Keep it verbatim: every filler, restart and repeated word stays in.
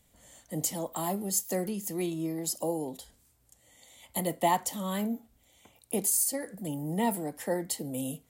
until I was thirty-three years old. And at that time, it certainly never occurred to me